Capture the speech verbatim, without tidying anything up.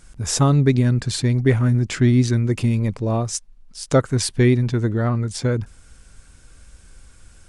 The sun began to sink behind the trees, and the king at last stuck the spade into the ground and said,